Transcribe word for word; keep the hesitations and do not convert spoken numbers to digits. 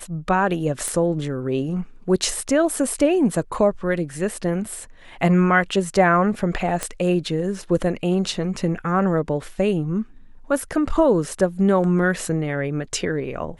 body of soldiery, which still sustains a corporate existence and marches down from past ages with an ancient and honorable fame, was composed of no mercenary material.